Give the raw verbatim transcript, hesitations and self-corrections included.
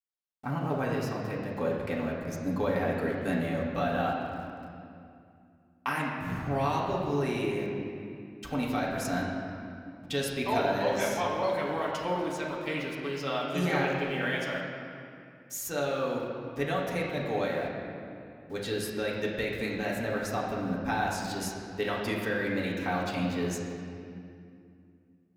I don't know why they selected Nagoya to begin with, because Nagoya had a great venue, but, uh I'm probably twenty-five percent just Oh, okay, because well, okay, we're on totally separate pages. Please, uh, please go ahead Yeah. and give me your answer. So, they don't tape Nagoya, which is, like, the big thing that has never stopped them in the past, it's just they don't do very many tile changes.